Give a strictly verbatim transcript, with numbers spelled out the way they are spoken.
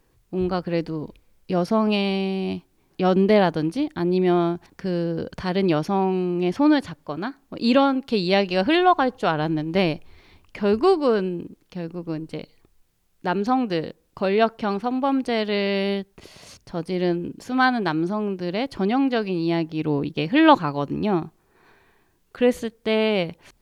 뭔가 그래도 여성의 연대라든지 아니면 그 다른 여성의 손을 잡거나 뭐 이렇게 이야기가 흘러갈 줄 알았는데 결국은 결국은 이제 남성들 권력형 성범죄를 저지른 수많은 남성들의 전형적인 이야기로 이게 흘러가거든요. 그랬을 때